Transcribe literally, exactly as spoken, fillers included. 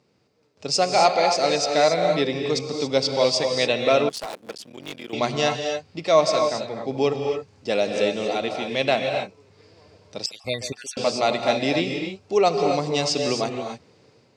Tersangka A P S alias Karen diringkus petugas Polsek Medan Baru saat bersembunyi di rumahnya di kawasan Kampung Kubur, Jalan Zainul Arifin, Medan. Tersangka sempat melarikan diri pulang ke rumahnya sebelum